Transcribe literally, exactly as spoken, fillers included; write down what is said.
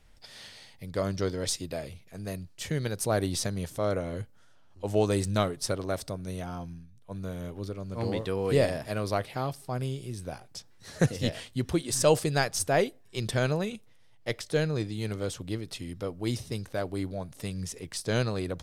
and go enjoy the rest of your day. And then two minutes later, you send me a photo of all these notes that are left on the um on the was it on the on door? On my door, yeah. yeah. And it was like, how funny is that? Yeah. you, you put yourself in that state internally. Externally, the universe will give it to you, but we think that we want things externally to